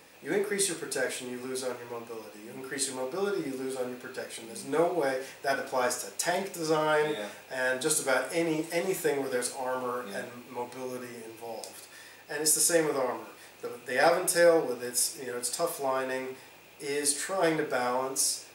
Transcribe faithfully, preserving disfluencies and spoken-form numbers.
You increase your protection, you lose on your mobility. You increase your mobility, you lose on your protection. There's no way that applies to tank design yeah. and just about any anything where there's armor yeah. and mobility involved. And it's the same with armor. The, the Aventail, with its you know its tough lining, is trying to balance